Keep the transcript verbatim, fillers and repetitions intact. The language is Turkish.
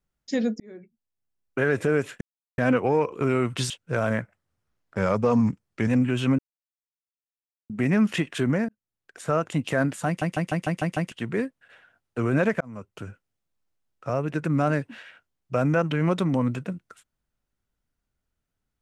diyorum. Evet evet. Yani o e, biz yani e, adam benim gözümün benim fikrimi sanki kendi sanki sanki sanki sanki sanki sanki gibi övünerek anlattı. Abi dedim yani benden duymadın mı onu dedim.